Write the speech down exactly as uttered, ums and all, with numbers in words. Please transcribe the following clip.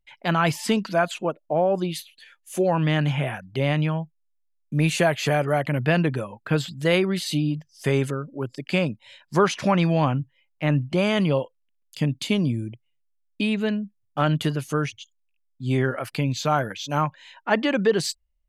And I think that's what all these four men had, Daniel, Meshach, Shadrach, and Abednego, because they received favor with the king. Verse twenty-one, and Daniel continued even unto the first year of King Cyrus. Now, I did a bit of